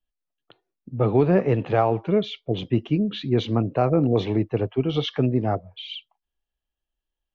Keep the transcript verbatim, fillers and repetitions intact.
Beguda, entre altres, pels víkings i esmentada en les literatures escandinaves.